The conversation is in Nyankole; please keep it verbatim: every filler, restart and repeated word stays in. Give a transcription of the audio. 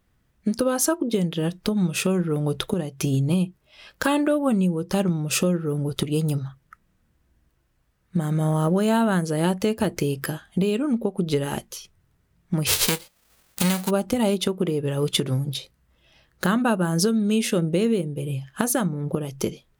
Nitubaasa kugyendera tuto omu mushororo ngu tukuratiine kandi obwo niiwe otari mu mushororo ngu turi enyuma. Maama waabwe yabanza yateekateeka reero nikwo kugira ati muhikire nyine kubateraho ekyokureeberaho kirungi, gamba abanze omu maisho mbebembere haza munkuratire.